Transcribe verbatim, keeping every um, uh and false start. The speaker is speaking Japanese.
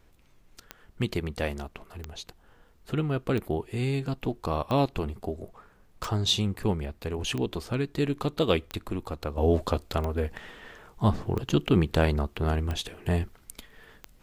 見てみたいなとなりました。それもやっぱりこう映画とかアートにこう関心興味あったりお仕事されている方が行ってくる方が多かったので、あ、それちょっと見たいなとなりましたよね。